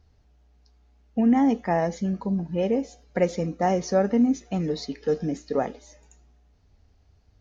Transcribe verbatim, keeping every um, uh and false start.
Una de cada cinco mujeres presenta desórdenes en los ciclos menstruales.